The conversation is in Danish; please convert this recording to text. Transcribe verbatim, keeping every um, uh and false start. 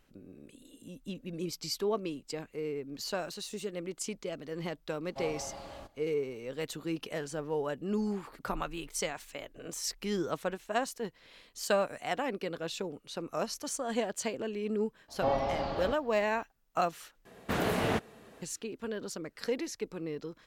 i, i, i de store medier, øh, så, så synes jeg nemlig tit, det er med den her dommedags øh, retorik, altså hvor at nu kommer vi ikke til at fatte en skid. Og for det første, så er der en generation, som os, der sidder her og taler lige nu, som er well aware of kan ske på nettet, som er kritiske på nettet,